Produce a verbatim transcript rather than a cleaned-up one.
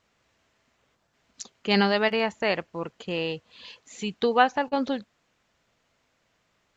que no debería ser, porque si tú vas al consultorio,